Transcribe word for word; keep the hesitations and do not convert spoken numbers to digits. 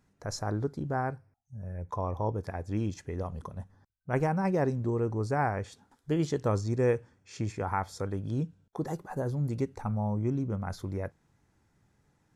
تسلطی بر کارها به تدریج پیدا میکنه. وگرنه اگر این دوره گذشت، به ویژه تا زیر شش یا هفت سالگی، کودک بعد از اون دیگه تمایلی به مسئولیت